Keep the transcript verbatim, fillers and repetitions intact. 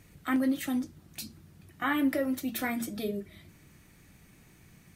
I'm going to try and I'm going to be trying to do